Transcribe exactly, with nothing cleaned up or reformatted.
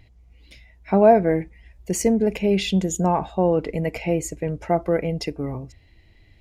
However, this implication does not hold in the case of improper integrals.